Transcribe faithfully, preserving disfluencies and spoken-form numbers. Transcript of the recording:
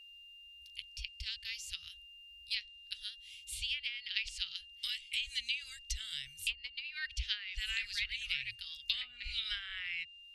A TikTok I saw. Yeah, uh-huh. C N N I saw. On, in the New York Times. In the New York Times. That I was I read reading. An article. Online.